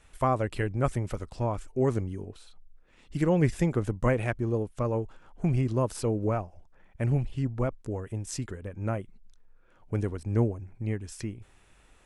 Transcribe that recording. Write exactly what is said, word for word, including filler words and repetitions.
Father cared nothing for the cloth or the mules. He could only think of the bright, happy little fellow whom he loved so well, and whom he wept for in secret at night, when there was no one near to see.